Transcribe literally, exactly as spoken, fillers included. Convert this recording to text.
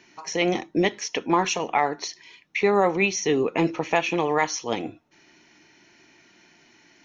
Boxing, mixed martial arts, puroresu and professional wrestling.